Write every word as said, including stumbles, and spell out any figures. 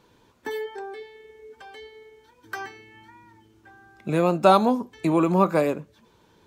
Levantamos y volvemos a caer.